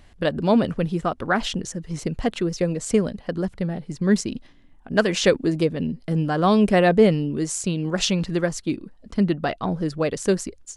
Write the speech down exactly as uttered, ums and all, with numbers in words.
But at the moment when he thought the rashness of his impetuous young assailant had left him at his mercy, another shout was given, and La Longue Carabine was seen rushing to the rescue, attended by all his white associates.